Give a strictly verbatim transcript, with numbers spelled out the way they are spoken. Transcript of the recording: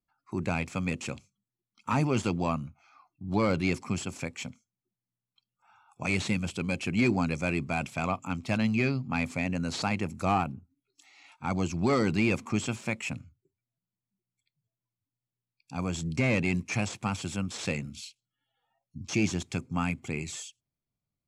who died for Mitchell. I was the one worthy of crucifixion. Why, you see, Mister Mitchell, you weren't a very bad fellow. I'm telling you, my friend, in the sight of God, I was worthy of crucifixion. I was dead in trespasses and sins. Jesus took my place